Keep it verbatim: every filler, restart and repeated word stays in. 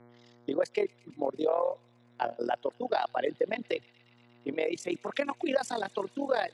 Digo, es que mordió a la tortuga, aparentemente. Y me dice, ¿y por qué no cuidas a la tortuga?